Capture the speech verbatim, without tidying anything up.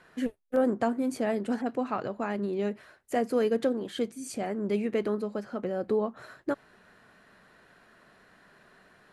就是说你当天起来你状态不好的话，你就在做一个正经事之前，你的预备动作会特别的多。